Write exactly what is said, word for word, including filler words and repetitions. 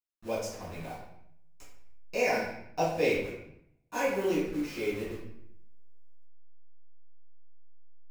what's coming up. And a favor. I really appreciated